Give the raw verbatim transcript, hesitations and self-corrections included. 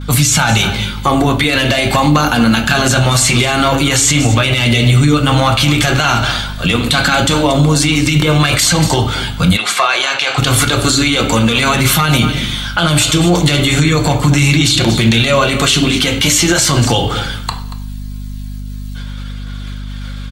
ufisadi. Wambua pia anadai kwamba ana nakala za mawasiliano ya simu baina ya jaji huyo na mawakili kadhaa waliomtaka atoe uamuzi dhidi ya Mike Sonko kwenye rufaa yake ya kutafuta kuzuia kuondolewa wadhifani. Anamshutumu jaji huyo kwa kudhihirisha upendeleo aliposhughulikia kesi za Sonko.